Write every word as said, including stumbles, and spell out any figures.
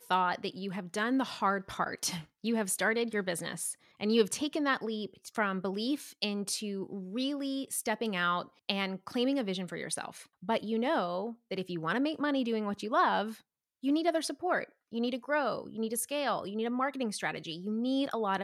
thought that you have done the hard part. You have started your business and you have taken that leap from belief into really stepping out and claiming a vision for yourself. But you know that if you want to make money doing what you love, you need other support. You need to grow. You need to scale. You need a marketing strategy. You need a lot